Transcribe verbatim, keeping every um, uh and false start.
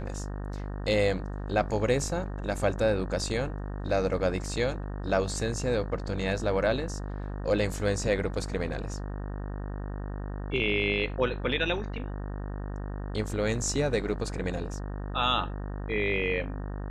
Eh, la pobreza, la falta de educación, la drogadicción, la ausencia de oportunidades laborales o la influencia de grupos criminales. Eh, ¿Cuál era la última? Influencia de grupos criminales. Ah, eh...